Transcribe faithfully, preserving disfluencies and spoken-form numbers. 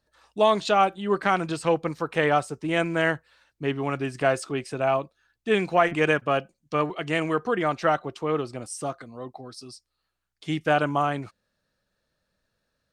long shot, you were kind of just hoping for chaos at the end there. Maybe one of these guys squeaks it out. Didn't quite get it, but but again, we're pretty on track with Toyota is going to suck on road courses. Keep that in mind.